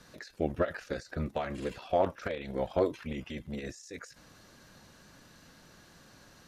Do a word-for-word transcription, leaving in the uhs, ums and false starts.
for breakfast combined with hard training will hopefully give me a six